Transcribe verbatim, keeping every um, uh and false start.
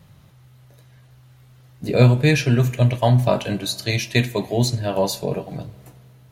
Die europäische Luft- und Raumfahrtindustrie steht vor großen Herausforderungen.